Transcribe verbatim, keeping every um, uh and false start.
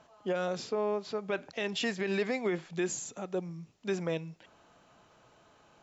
Yeah, so so but and she's been living with this other m- this man.